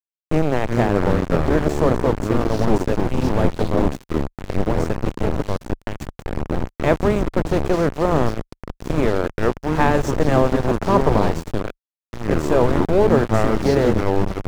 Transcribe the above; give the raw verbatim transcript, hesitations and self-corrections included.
in that category, but we're just sort of focusing on the ones that we like the most, the ones that we give the most attention. Every particular drum here has an element of compromise to it. And so in order to get it